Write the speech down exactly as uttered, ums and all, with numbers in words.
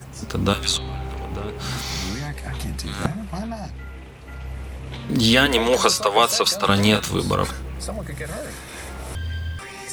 Это да, визуального, да. Я не мог оставаться в стороне от выборов.